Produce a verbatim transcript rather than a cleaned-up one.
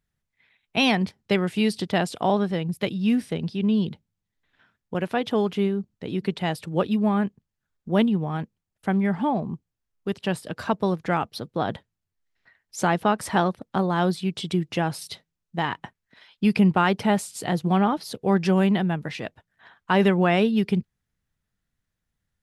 And they refuse to test all the things that you think you need. What if I told you that you could test what you want, when you want, from your home with just a couple of drops of blood? Cyfox Health allows you to do just that. You can buy tests as one-offs or join a membership. Either way, you can